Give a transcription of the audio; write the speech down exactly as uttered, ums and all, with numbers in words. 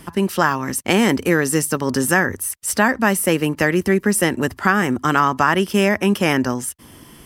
topping flowers, and irresistible desserts. Start by saving thirty-three percent with Prime on all body care and candles.